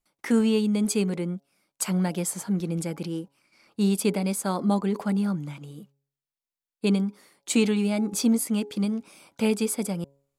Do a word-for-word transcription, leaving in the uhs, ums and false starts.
그 위에 있는 제물은 장막에서 섬기는 자들이 이 제단에서 먹을 권이 없나니 이는 죄를 위한 짐승의 피는 대제사장의